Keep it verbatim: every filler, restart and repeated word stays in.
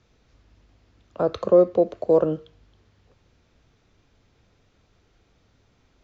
открой попкорн